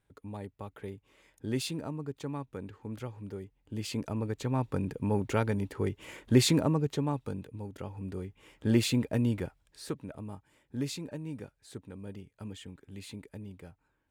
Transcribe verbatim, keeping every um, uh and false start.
ꯃꯥꯏ ꯄꯥꯛꯈ꯭ꯔꯦ꯫ ꯂꯤꯁꯤꯡ ꯑꯃꯒ ꯆꯃꯥꯄꯟ ꯍꯨꯝꯗ꯭ꯔꯥꯍꯨꯝꯗꯣꯏ, ꯂꯤꯁꯤꯡ ꯑꯃꯒ ꯆꯃꯥꯄꯟ ꯃꯧꯗ꯭ꯔꯥꯒ ꯅꯤꯊꯣꯏ, ꯂꯤꯁꯤꯡ ꯑꯃꯒ ꯆꯃꯥꯄꯟ ꯃꯧꯗ꯭ꯔꯥꯍꯨꯝꯗꯣꯏ, ꯂꯤꯁꯤꯡ ꯑꯅꯤꯒ ꯁꯨꯞꯅ ꯑꯃ, ꯂꯤꯁꯤꯡ ꯑꯅꯤꯒ ꯁꯨꯞꯅ ꯃꯔꯤ, ꯑꯃꯁꯨꯡ ꯂꯤꯁꯤꯡ ꯑꯅꯤꯒ